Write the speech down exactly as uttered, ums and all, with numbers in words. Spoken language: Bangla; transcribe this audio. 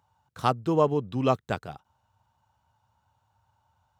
খাদ্য বাবদ দু লাখ টাকা